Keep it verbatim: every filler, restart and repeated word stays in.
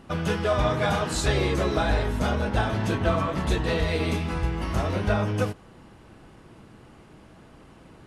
Doctor dog, I'll save a life. I'll adopt a dog today. I'll adopt a